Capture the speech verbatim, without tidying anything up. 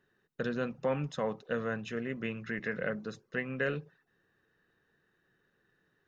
The region pumped south, eventually being treated at the Springdale